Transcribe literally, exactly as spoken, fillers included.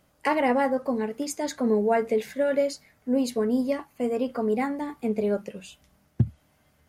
Ha grabado con artistas como Walter Flores, Luis Bonilla, Federico Miranda, entre otros.